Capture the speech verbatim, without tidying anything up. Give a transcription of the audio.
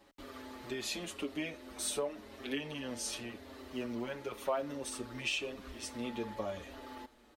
There seems to be some leniency in when the final submission is needed by